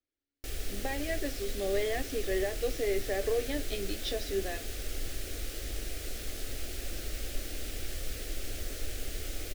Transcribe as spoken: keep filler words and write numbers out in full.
Varias de sus novelas y relatos se desarrollan en dicha ciudad.